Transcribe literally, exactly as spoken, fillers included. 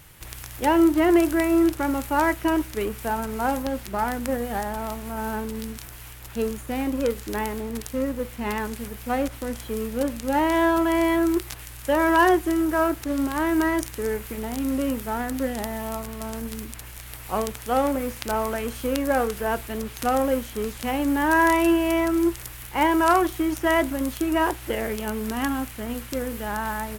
Young Jimmy Green from a far country fell in love with Barbara Allen. He sent his man into the town to the place where she was dwelling. So rise and go to my master if your name be Barbara Allen. Oh, slowly, slowly she rose up and slowly she came nigh him. And oh, she said when she got there, young man, I think you're dying.